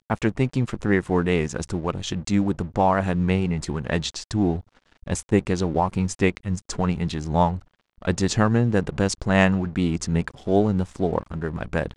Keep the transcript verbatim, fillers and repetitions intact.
After thinking for three or four days as to what I should do with the bar I had made into an edged tool, as thick as a walking stick and twenty inches long, I determined that the best plan would be to make a hole in the floor under my bed.